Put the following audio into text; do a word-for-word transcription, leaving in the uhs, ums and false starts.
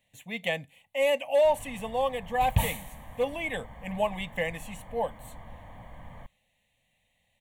this weekend and all season long at DraftKings, the leader in one-week fantasy sports.